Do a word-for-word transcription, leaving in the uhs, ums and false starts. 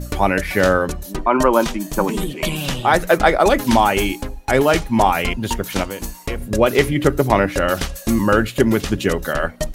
Punisher, unrelenting killing machine. I, I I like my I like my description of it. If what if you took the Punisher, merged him with the Joker,